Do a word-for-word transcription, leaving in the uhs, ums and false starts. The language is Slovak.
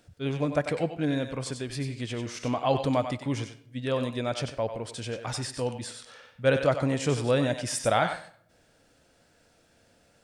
To je už len také ovplyvnenie proste tej psychiky, že už to má automatiku, že videl, niekde načerpal proste, že asi z toho by... Bere to ako niečo zlé, nejaký strach.